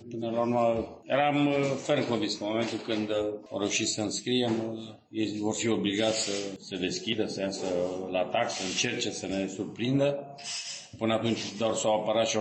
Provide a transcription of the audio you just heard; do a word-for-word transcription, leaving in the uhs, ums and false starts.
Până la urmă, eram ferm convins că în momentul când au reușit să înscriem, ei vor fi obligați să se deschidă, să iasă la atac, să încerce să ne surprindă. Până atunci doar s-au apărat și